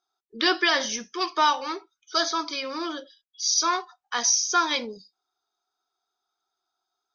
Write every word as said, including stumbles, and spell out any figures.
deux place du Pont-Paron, soixante et onze, cent à Saint-Rémy